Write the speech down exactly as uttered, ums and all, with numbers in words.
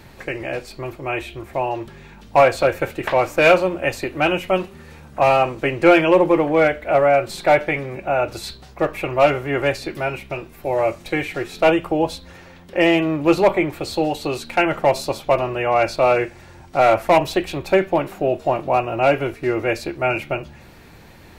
Looking at some information from I S O fifty-five thousand Asset Management. Um, been doing a little bit of work around scoping, uh, description, overview of asset management for a tertiary study course, and was looking for sources, came across this one in the I S O uh, from section two point four point one, an overview of asset management.